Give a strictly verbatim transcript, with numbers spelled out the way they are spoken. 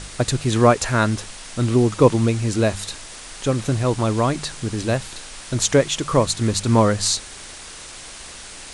I took his right hand, and Lord Godalming his left. Jonathan held my right with his left, and stretched across to Mister Morris.